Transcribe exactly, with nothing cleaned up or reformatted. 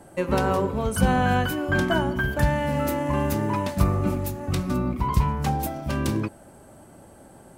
Levar o rosário da fé.